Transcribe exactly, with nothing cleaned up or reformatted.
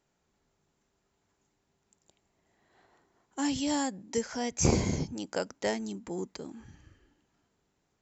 а я отдыхать никогда не буду